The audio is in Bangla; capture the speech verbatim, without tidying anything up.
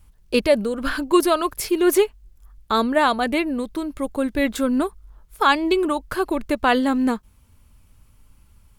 এটা দুর্ভাগ্যজনক ছিল যে আমরা আমাদের নতুন প্রকল্পের জন্য ফাণ্ডিং রক্ষা করতে পারলাম না।